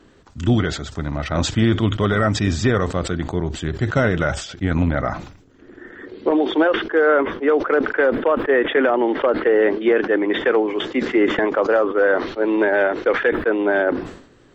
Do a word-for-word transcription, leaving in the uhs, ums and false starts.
dure, să spunem așa, în spiritul toleranței zero față de corupție, pe care le-ați enumera? Vă mulțumesc. Eu cred că toate cele anunțate ieri de Ministerul Justiției se încadrează în, perfect în